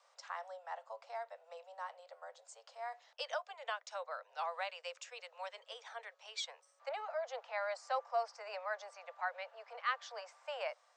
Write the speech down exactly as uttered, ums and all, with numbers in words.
timely medical care, but maybe not need emergency care. It opened in October. Already, they've treated more than eight hundred patients. The new urgent care is so close to the emergency department, you can actually see it.